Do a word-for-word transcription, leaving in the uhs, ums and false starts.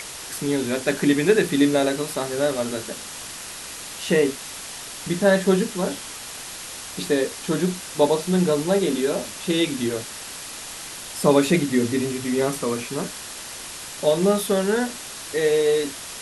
kısmını yazıyor. Hatta klibinde de filmle alakalı sahneler var zaten. Şey, bir tane çocuk var. İşte çocuk babasının gazına geliyor. Şeye gidiyor. Savaşa gidiyor. Birinci Dünya Savaşı'na. Ondan sonra ee,